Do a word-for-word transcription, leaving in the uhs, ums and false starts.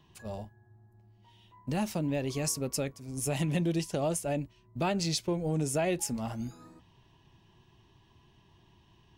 Frau. Davon werde ich erst überzeugt sein, wenn du dich traust, einen Bungee-Sprung ohne Seil zu machen.